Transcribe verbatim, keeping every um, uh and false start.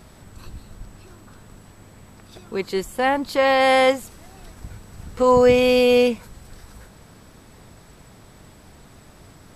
which is Sanchez, Pui,